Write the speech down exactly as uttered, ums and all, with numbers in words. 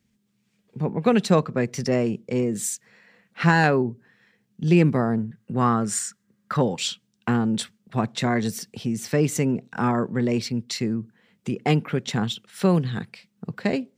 what we're going to talk about today is how Liam Byrne was caught and what charges he's facing are relating to the EncroChat phone hack. Okay?